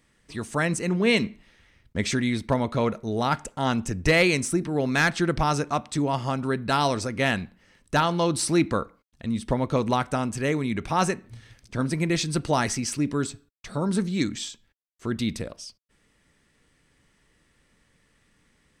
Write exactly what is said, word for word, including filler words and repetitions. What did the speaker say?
your friends and win. Make sure to use promo code Locked On today, and Sleeper will match your deposit up to one hundred dollars. Again, download Sleeper and use promo code Locked On today when you deposit. Terms and conditions apply. See Sleeper's terms of use for details.